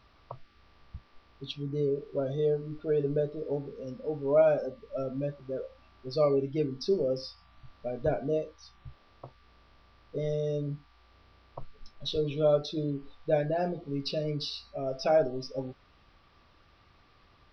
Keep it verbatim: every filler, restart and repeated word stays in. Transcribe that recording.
which we did right here. We create a method over and override a, a method that was already given to us by .NET. And it shows you how to dynamically change uh, titles of